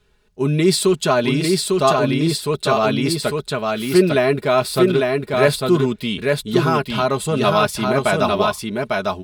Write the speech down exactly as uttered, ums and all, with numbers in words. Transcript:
انیس سو چالیس تا انیس سو چوالیس تک فن لینڈ کا صدر ریستوروتی یہاں اٹھارہ سو نواسی میں پیدا ہوا۔